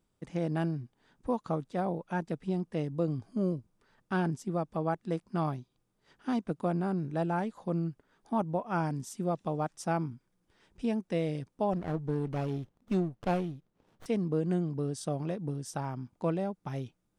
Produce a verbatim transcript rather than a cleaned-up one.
แท้นั้นพวกเขาเจ้าอาจจะเพียงแต่เบิ่งรูปอ่านชีวประวัติเล็กน้อยให้ไปกว่านั้นหลายๆคนฮอดบ่อ่านชีวประวัติซ้ำเพียงแต่ป้อนเอาเบอร์ใดอยู่ใกล้เช่นเบอร์หนึ่งเบอร์สองและเบอร์สามก็แล้วไป